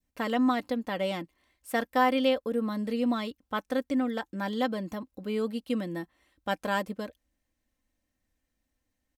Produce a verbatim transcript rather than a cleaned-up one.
സ്ഥലംമാറ്റം തടയാൻ സർക്കാരിലെ ഒരു മന്ത്രിയുമായി പത്രത്തിനുള്ള നല്ല ബന്ധം ഉപയോഗിക്കുമെന്ന് പത്രാധിപർ